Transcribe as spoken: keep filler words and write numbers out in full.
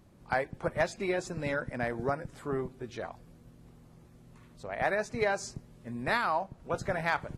I put S D S in there and I run it through the gel. So I add S D S, and now what's going to happen?